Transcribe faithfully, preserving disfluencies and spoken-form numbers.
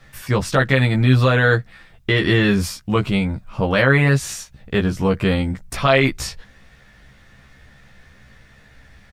You'll start getting a newsletter. It is looking hilarious. It is looking tight.